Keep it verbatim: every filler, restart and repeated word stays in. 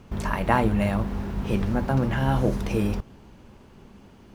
ถ่ายได้อยู่แล้วเห็นมาตั้งเป็นห้าหกเทค